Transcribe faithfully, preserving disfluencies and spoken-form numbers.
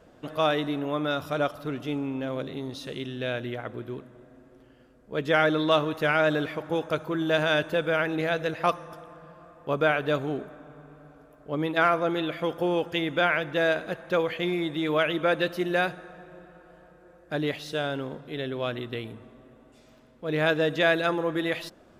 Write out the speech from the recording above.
قائل وما خلقت الجن والإنس إلا ليعبدون. وجعل الله تعالى الحقوق كلها تبعاً لهذا الحق وبعده. ومن أعظم الحقوق بعد التوحيد وعبادة الله الإحسان إلى الوالدين، ولهذا جاء الأمر بالإحسان